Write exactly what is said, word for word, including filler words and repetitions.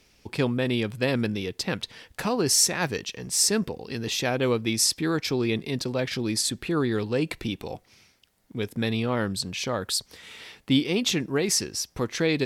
will kill many of them in the attempt. Kull is savage and simple in the shadow of these spiritually and intellectually superior lake people with many arms and sharks. The ancient races, portrayed